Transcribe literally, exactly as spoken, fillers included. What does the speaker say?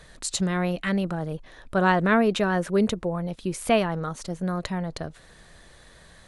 to marry anybody, but I'll marry Giles Winterbourne if you say I must as an alternative.